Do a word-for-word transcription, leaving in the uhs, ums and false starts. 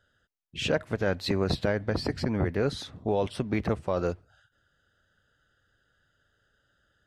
Shakvetadze was tied by six invaders, who also beat her father.